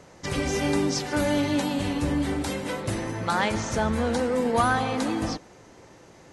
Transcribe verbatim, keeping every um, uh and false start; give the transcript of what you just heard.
In spring, my summer wine is